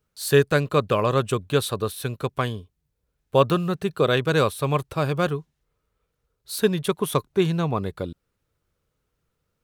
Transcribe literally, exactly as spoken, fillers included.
ସେ ତାଙ୍କ ଦଳର ଯୋଗ୍ୟ ସଦସ୍ୟଙ୍କ ପାଇଁ ପଦୋନ୍ନତି କରାଇବାରେ ଅସମର୍ଥ ହେବାରୁ ସେ ନିଜକୁ ଶକ୍ତିହୀନ ମନେକଲେ।